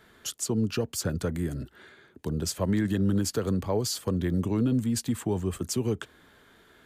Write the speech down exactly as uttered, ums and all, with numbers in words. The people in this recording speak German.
zum Jobcenter gehen. Bundesfamilienministerin Paus von den Grünen wies die Vorwürfe zurück.